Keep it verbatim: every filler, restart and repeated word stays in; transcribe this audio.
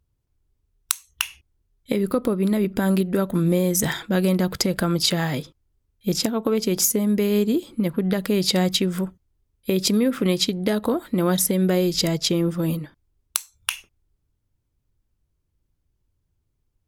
Ebikopo bina bipangiddwa ku mmeeza bagenda kuteeka mu caayi. Ekyakakobe kye kisembeeri ne kuddako ekya kivu. Ekimyufu ne kiddako ne wasembayo ekya kyenvu eno.